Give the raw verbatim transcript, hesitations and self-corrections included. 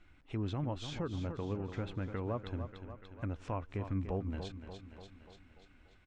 He was almost certain that the little dressmaker loved him, and the thought gave him boldness.